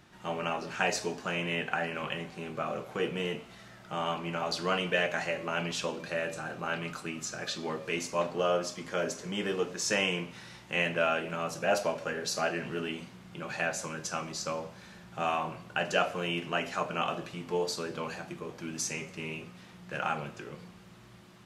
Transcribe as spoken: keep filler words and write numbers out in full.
Um, when I was in high school playing it, I didn't know anything about equipment. Um, you know, I was running back, I had lineman shoulder pads, I had lineman cleats, I actually wore baseball gloves because to me they looked the same, and uh, you know, I was a basketball player, so I didn't really, you know, have someone to tell me. So um, I definitely like helping out other people so they don't have to go through the same thing that I went through.